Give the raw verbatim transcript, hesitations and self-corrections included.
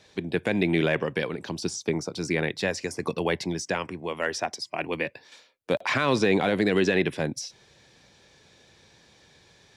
been defending New Labour a bit when it comes to things such as the N H S. Yes, they got the waiting list down. People were very satisfied with it. But housing, I don't think there is any defence.